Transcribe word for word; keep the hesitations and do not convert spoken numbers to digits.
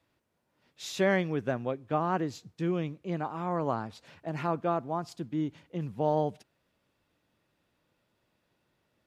sharing with them what God is doing in our lives and how God wants to be involved.